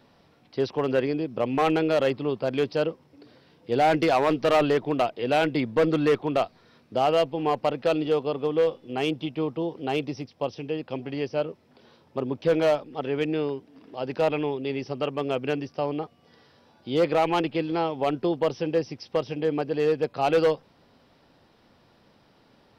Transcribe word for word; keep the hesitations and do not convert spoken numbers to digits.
చేసుకోవడం జరిగింది. బ్రహ్మాండంగా రైతులు తరలి వచ్చారు. ఎలాంటి అవాంతరాలు లేకుండా, ఎలాంటి ఇబ్బందులు లేకుండా దాదాపు మా పరకాల నియోజకవర్గంలో ninety two to ninety six percentage complete చేశారు. మరి ముఖ్యంగా మరి రెవెన్యూ అధికారులను నేను ఈ సందర్భంగా అభినందిస్తూ ఉన్నా. ఏ గ్రామానికి వెళ్ళినా one two percentage six percentage మధ్యలో ఏదైతే కాలేదో